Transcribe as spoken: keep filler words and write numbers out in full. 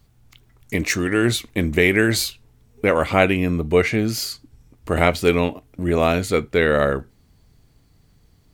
intruders, invaders that were hiding in the bushes. Perhaps they don't realize that there are